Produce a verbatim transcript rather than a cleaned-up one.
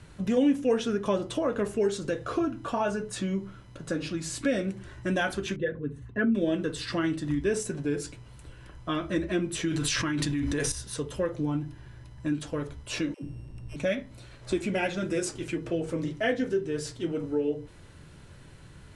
The only forces that cause a torque are forces that could cause it to potentially spin, and that's what you get with M one that's trying to do this to the disk, uh, and M two that's trying to do this. So torque one and torque two, okay? So if you imagine a disk, if you pull from the edge of the disk, it would roll